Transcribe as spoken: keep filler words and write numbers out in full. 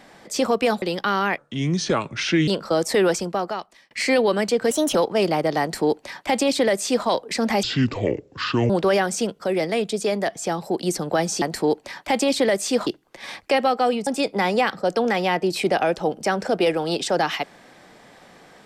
气候变化零二二影响适应和脆弱性报告是我们这颗星球未来的蓝图。它揭示了气候、生态系统、生物多样性和人类之间的相互依存关系蓝图。它揭示了气候。该报告预计，当今南亚和东南亚地区的儿童将特别容易受到海。